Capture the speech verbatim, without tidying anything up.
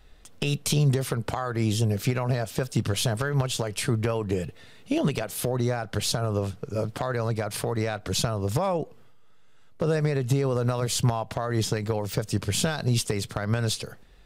eighteen different parties, and if you don't have fifty percent, very much like Trudeau did, he only got forty odd percent of the, the party only got forty odd percent of the vote, but they made a deal with another small party so they go over fifty percent, and he stays prime minister.